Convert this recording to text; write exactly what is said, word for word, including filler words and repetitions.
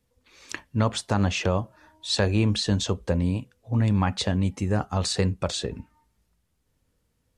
No obstant això, seguim sense obtenir una imatge nítida al cent per cent.